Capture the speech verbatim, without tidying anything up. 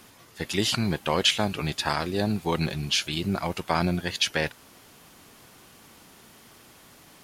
Verglichen mit Deutschland und Italien wurden in Schweden Autobahnen recht spät